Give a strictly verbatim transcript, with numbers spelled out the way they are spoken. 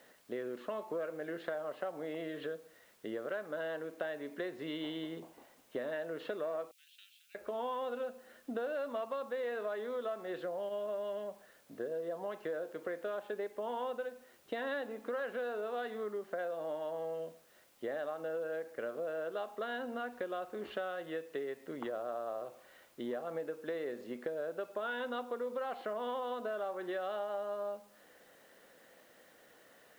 Les autres encore, mais le chat en chamouige, il y a vraiment le temps du plaisir. Tiens le cheloc, le condre, de ma babée voyou la maison. De y a mon cœur tout prêt à se dépendre, tiens du courage de voyou le fédon. Tiens la ne crève la plaine, que la touchaille était touilla. Il y a mais de plaisir que de peine pour le brachon de la volia.